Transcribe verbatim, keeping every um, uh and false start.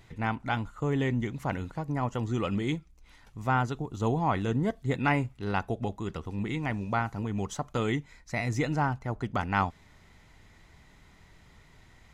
Việt Nam đang khơi lên những phản ứng khác nhau trong dư luận Mỹ. Và dấu hỏi lớn nhất hiện nay là cuộc bầu cử Tổng thống Mỹ ngày ba tháng mười một sắp tới sẽ diễn ra theo kịch bản nào.